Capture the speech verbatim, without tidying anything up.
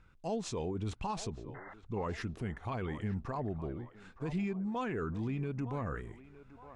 Also, it is possible, though I should think highly improbable, that he admired Lina Dubarry.